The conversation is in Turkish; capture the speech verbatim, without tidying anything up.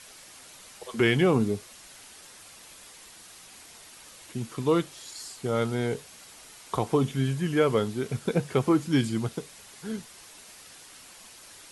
Onu beğeniyor muydun? Pink Floyd yani kafa ütüleyici değil ya bence. Kafa ütüleyici mi?